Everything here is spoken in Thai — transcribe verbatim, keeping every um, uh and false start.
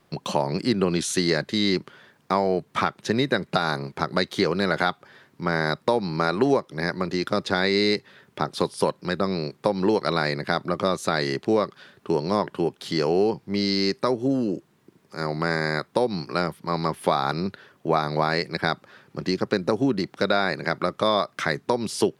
ของอินโดนีเซียที่เอาผักชนิดต่างๆผักใบเขียวเนี่ยแหละครับมาต้มมาลวกนะฮะบางทีก็ใช้ผักสดๆไม่ต้องต้มลวกอะไรนะครับแล้วก็ใส่พวกถั่วงอกถั่วเขียวมีเต้าหู้เอามาต้มแล้วเอามาฝานวางไว้นะครับบางทีก็เป็นเต้าหู้ดิบก็ได้นะครับแล้วก็ไข่ต้มสุก